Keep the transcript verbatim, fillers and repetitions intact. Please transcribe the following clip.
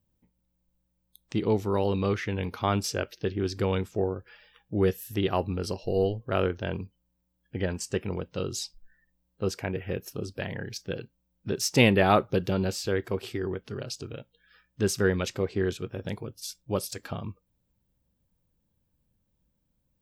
the overall emotion and concept that he was going for with the album as a whole, rather than, again, sticking with those those kind of hits, those bangers that that stand out but don't necessarily cohere with the rest of it. This very much coheres with, I think, what's what's to come.